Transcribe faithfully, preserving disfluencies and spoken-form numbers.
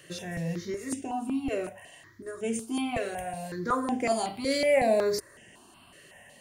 J'ai juste envie euh, de rester euh, dans mon canapé, euh,